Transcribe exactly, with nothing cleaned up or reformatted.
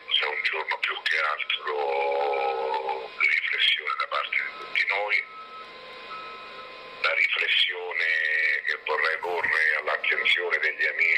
È un giorno più che altro di riflessione da parte di tutti noi, la riflessione che vorrei porre all'attenzione degli amici